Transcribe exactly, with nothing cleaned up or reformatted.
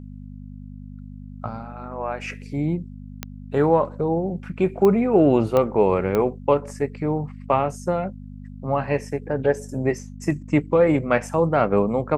Ah, eu acho que eu, eu fiquei curioso agora. Eu, pode ser que eu faça uma receita desse, desse tipo aí, mais saudável. Eu nunca